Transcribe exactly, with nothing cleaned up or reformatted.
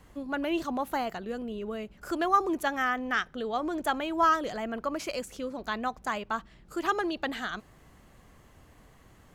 มันไม่มีคำว่าแฟร์กับเรื่องนี้เว้ยคือไม่ว่ามึงจะงานหนักหรือว่ามึงจะไม่ว่างหรืออะไรมันก็ไม่ใช่ excuse ของการนอกใจปะคือถ้ามันมีปัญหา